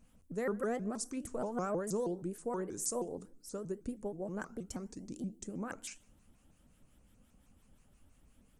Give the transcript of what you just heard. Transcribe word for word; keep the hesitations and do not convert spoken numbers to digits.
Their bread must be twelve hours old before it is sold, so that people will not be tempted to eat too much.